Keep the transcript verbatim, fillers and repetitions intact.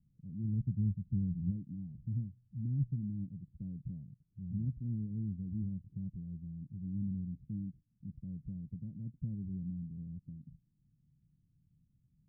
at your local grocery stores right now. Massive amount of expired products. Yeah. And that's one of the areas that we have to capitalize on, is eliminating shrink and expired products. But that, that's probably a mind blower, I think.